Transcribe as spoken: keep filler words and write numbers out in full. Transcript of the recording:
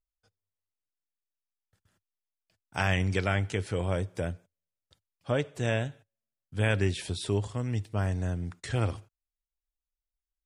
Ein Gedanke für heute. Heute werde ich versuchen, mit meinem Körper